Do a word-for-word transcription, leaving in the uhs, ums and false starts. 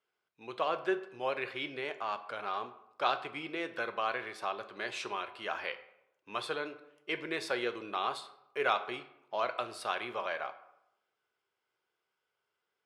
متعدد مورخین نے آپ کا نام کاتبین دربار رسالت میں شمار کیا ہے، مثلاً ابن سید الناس، عراقی اور انصاری وغیرہ۔